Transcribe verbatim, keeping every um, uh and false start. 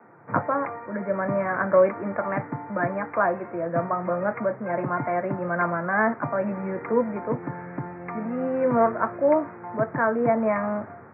apa udah zamannya Android, internet banyak lah gitu ya, gampang banget buat nyari materi di mana-mana, apalagi di YouTube gitu. Jadi menurut aku buat kalian yang